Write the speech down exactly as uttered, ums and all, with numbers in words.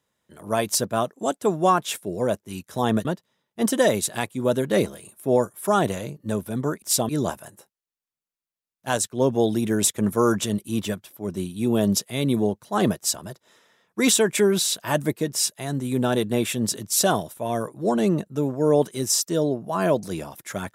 writes about what to watch for at the climate summit in today's AccuWeather Daily for Friday, November eleventh. As global leaders converge in Egypt for the U N's annual climate summit, researchers, advocates, and the United Nations itself are warning the world is still wildly off track